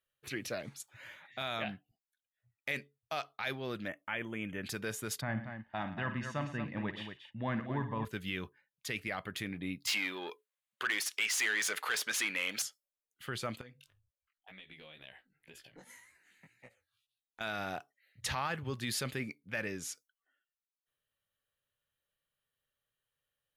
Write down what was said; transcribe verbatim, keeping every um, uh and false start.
three times. Um, yeah. And uh, I will admit, I leaned into this this time. Um, there'll be something in which one or both of you take the opportunity to produce a series of Christmassy names for something. I may be going there this time. uh, Todd will do something that is